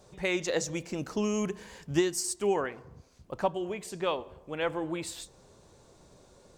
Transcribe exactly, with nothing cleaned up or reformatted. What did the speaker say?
page as we conclude this story. A couple weeks ago, whenever we